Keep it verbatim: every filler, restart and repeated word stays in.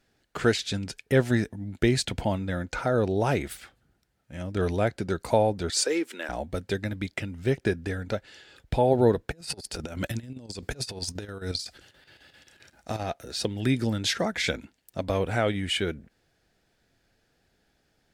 Christians every based upon their entire life. You know, they're elected, they're called, they're saved now, but they're going to be convicted their entire. Paul wrote epistles to them, and in those epistles there is uh, some legal instruction about how you should